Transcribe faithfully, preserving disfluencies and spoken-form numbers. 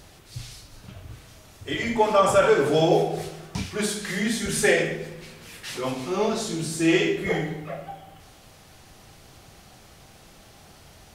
Et U condensateur vaut plus Q sur C. Donc un sur C, Q.